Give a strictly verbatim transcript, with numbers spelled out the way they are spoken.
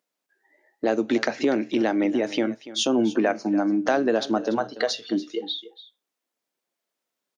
La duplicación y la mediación son un pilar fundamental de las matemáticas egipcias.